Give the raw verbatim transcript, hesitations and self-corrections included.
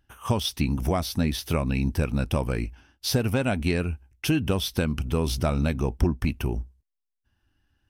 hosting własnej strony internetowej, serwera gier czy dostęp do zdalnego pulpitu.